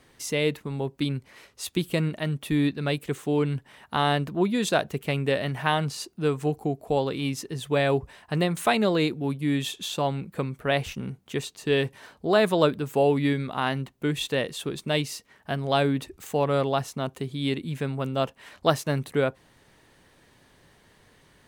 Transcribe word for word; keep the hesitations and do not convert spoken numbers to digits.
said when we've been speaking into the microphone, and we'll use that to kind of enhance the vocal qualities as well. And then finally we'll use some compression just to level out the volume and boost it so it's nice and loud for our listener to hear even when they're listening through a